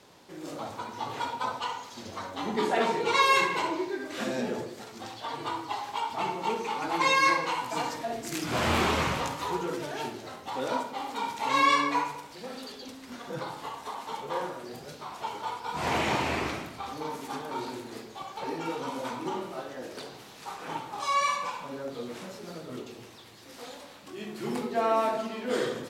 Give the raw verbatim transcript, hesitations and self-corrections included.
이렇게 사이즈. 네. 조절해 주십시오. 이 등자 길이를